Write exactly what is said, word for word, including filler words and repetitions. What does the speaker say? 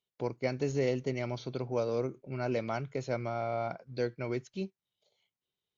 porque antes de él teníamos otro jugador, un alemán que se llama Dirk Nowitzki,